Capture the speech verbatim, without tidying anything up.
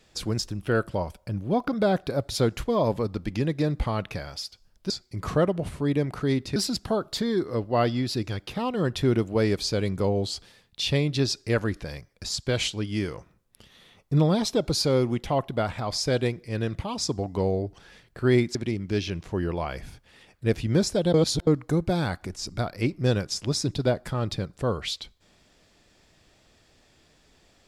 It's Winston Faircloth, and welcome back to episode twelve of the Begin Again podcast. This incredible freedom creativity. This is part two of why using a counterintuitive way of setting goals changes everything, especially you. In the last episode, we talked about how setting an impossible goal creates activity and vision for your life. And if you missed that episode, go back. It's about eight minutes. Listen to that content first.